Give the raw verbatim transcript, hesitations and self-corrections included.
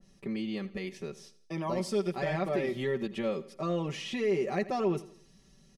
comedian basis. And like, also the fact I have like, to hear the jokes. Oh shit! I thought it was